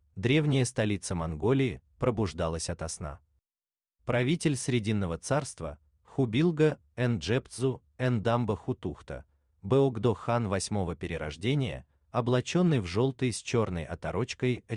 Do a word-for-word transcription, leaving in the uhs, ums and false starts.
древняя столица Монголии, пробуждалась ото сна. Правитель Срединного царства Хубилга Энджепцу Эндамба Хутухта, Беогдо хан восьмого перерождения, облаченный в желтый с черной оторочкой